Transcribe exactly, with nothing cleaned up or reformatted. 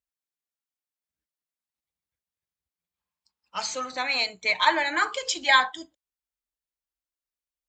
Assolutamente. Allora, non che ci dia tutti